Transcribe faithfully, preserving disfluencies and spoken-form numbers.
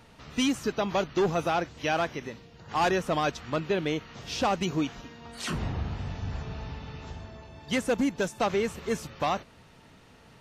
तीस सितंबर दो हज़ार ग्यारह के दिन आर्य समाज मंदिर में शादी हुई थी। ये सभी दस्तावेज इस बात